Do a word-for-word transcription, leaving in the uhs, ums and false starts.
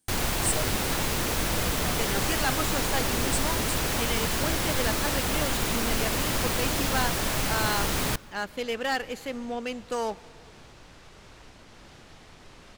Denunciar la mozo está allí mismo, en el puente de la San Recreos y inmediatamente, porque ahí se iba a, a celebrar ese momento